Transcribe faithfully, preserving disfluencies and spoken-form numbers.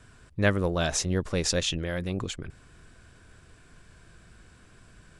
Nevertheless, in your place I should marry the Englishman.